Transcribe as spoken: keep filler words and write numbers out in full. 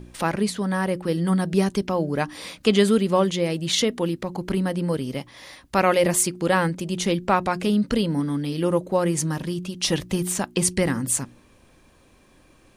far risuonare quel "non abbiate paura" che Gesù rivolge ai discepoli poco prima di morire. Parole rassicuranti, dice il Papa, che imprimono nei loro cuori smarriti certezza e speranza.